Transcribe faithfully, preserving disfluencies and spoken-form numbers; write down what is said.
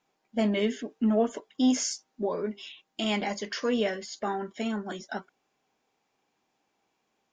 They moved northeastward and as a trio spawned families of